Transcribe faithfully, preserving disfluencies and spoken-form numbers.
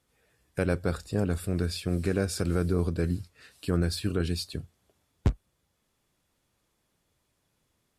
Elle appartient à la Fondation Gala Salvador Dalí qui en assure la gestion.